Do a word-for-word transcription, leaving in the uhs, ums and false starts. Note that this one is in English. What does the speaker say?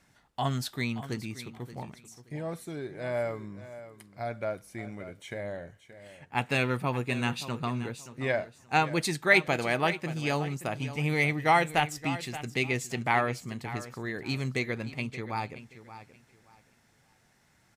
on-screen on Clint Eastwood performance. He also um, had that scene with a chair at the Republican at the National Republican Congress. National yeah, uh, yeah. Which is great, by the way. I like that he owns that. He he, he regards that speech as the biggest embarrassment of his career, even bigger than Paint Your Wagon.